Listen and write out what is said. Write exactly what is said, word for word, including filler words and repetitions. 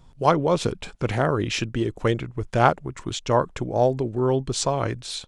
Why was it that Harry should be acquainted with that which was dark to all the world besides?